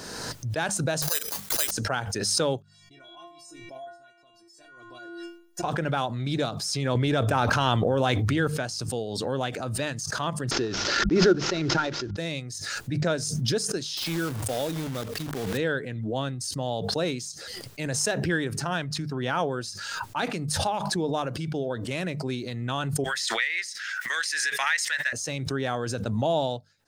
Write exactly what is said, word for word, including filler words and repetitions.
that's the best place to practice. So, you know, obviously bars, nightclubs, et cetera, but talking about meetups, you know, meetup dot com, or like beer festivals, or like events, conferences, these are the same types of things, because just the sheer volume of people there in one small place in a set period of time, two, three hours, I can talk to a lot of people organically in non-forced ways, versus if I spent that same three hours at the mall